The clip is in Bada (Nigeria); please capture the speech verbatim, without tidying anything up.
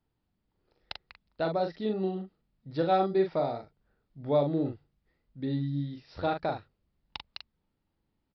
Tabaskinu jagam befa buwamu beyi sakaka.